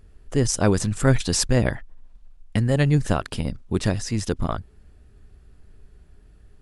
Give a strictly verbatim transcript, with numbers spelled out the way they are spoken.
This I was in fresh despair, and then a new thought came, which I seized upon.